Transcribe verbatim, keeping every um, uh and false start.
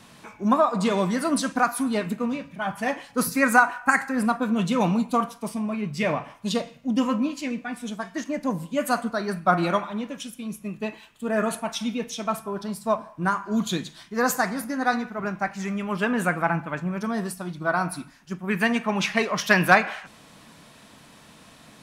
Umowa o dzieło, wiedząc, że pracuje, wykonuje pracę, to stwierdza, tak, to jest na pewno dzieło, mój tort to są moje dzieła. Znaczy, udowodnijcie mi Państwo, że faktycznie to wiedza tutaj jest barierą, a nie te wszystkie instynkty, które rozpaczliwie trzeba społeczeństwo nauczyć. I teraz tak, jest generalnie problem taki, że nie możemy zagwarantować, nie możemy wystawić gwarancji, że powiedzenie komuś hej, oszczędzaj,